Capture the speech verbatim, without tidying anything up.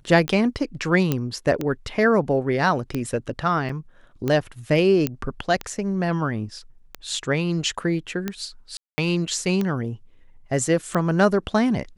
Gigantic dreams that were terrible realities at the time left vague, perplexing memories. Strange creatures, strange scenery, as if from another planet.